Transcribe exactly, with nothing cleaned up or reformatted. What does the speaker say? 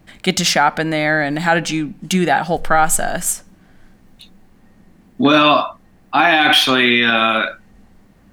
get to shop in there, and how did you do that whole process? Well, I actually uh,